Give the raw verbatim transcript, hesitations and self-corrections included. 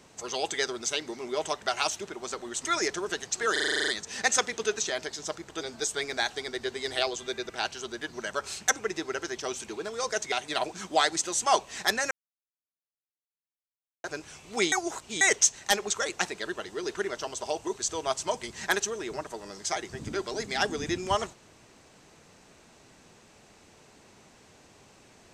for us all together in the same room, and we all talked about how stupid it was that we were really a terrific experience. And some people did the Chantix, and some people did this thing and that thing, and they did the inhalers, or they did the patches, or they did whatever. Everybody did whatever they chose to do, and then we all got together, you know, why we still smoke. And then we it, and it was great. I think everybody, really, pretty much almost the whole group is still not smoking, and it's really a wonderful and an exciting thing to do. Believe me, I really didn't want to